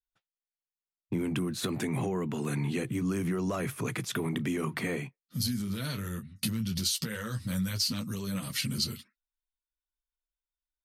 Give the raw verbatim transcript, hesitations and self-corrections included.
You endured something horrible, and yet you live your life like it's going to be okay. It's either that or give in to despair, and that's not really an option, is it?